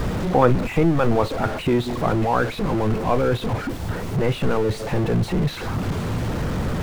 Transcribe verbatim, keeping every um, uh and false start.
When Hyndman was accused by Marx, among others, of nationalist tendencies.